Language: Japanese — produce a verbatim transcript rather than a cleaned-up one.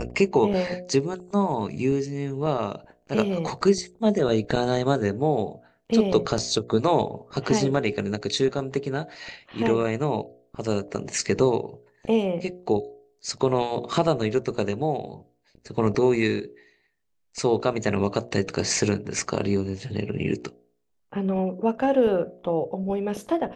結構自え分の友人は、なんかええ黒人まではいかないまでも、ちょっと褐ええ色の白はい、人までいかない、なんか中間的な色はい、合いの肌だったんですけど、ええ結構そこの肌の色とかでも、そこのどういう層かみたいなの分かったりとかするんですか？リオデジャネイロにいると。あの、わかると思います。ただ、